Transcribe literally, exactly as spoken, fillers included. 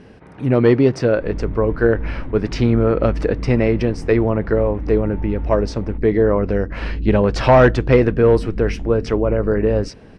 You know, maybe it's a it's a broker with a team of, of ten agents. They want to grow. They want to be a part of something bigger, or they're, you know, it's hard to pay the bills with their splits or whatever it is.